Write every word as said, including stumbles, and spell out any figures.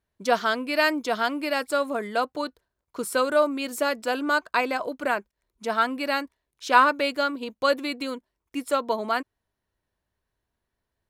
जहांगीरान जहांगीराचो व्हडलो पूत खुसरौ मिर्झा जल्माक आयल्या उपरांत जहांगीरान शाह बेगम ही पदवी दिवन तिचो भोवमान